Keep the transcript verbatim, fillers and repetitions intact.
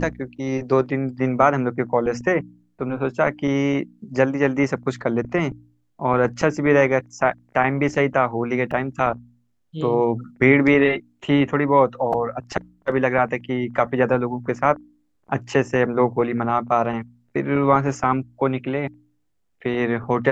था क्योंकि दो तीन दिन बाद हम लोग के कॉलेज थे, तो हमने सोचा कि जल्दी जल्दी सब कुछ कर लेते हैं और अच्छा से भी रहेगा। टाइम भी सही था, होली का टाइम था, हम्म। तो भीड़ भी रही- थी थोड़ी बहुत, और अच्छा भी लग रहा था कि काफी ज्यादा लोगों के साथ अच्छे से हम लोग होली मना पा रहे हैं। फिर वहां से शाम को निकले, फिर होटल